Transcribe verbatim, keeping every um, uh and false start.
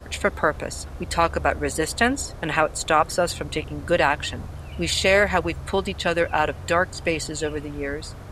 for purpose. We talk about resistance and how it stops us from taking good action. We share how we've pulled each other out of dark spaces over the years